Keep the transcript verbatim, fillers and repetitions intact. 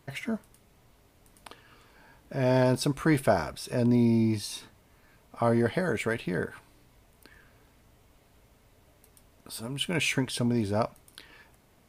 texture. And some prefabs. And these are your hairs right here. So I'm just going to shrink some of these up.